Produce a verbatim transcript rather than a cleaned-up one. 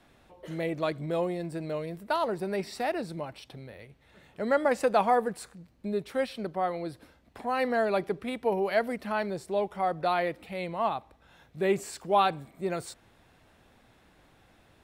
made like millions and millions of dollars, and they said as much to me. And remember I said the Harvard nutrition department was primary, like the people who every time this low-carb diet came up, they squad, you know,